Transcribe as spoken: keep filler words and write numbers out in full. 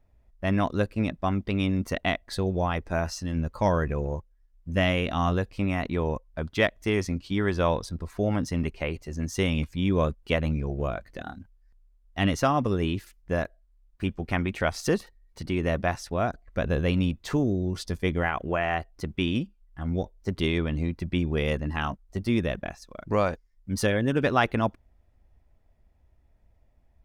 They're not looking at bumping into X or Y person in the corridor. They are looking at your objectives and key results and performance indicators and seeing if you are getting your work done. And it's our belief that people can be trusted to do their best work, but that they need tools to figure out where to be and what to do and who to be with and how to do their best work. Right. And so a little bit like an op-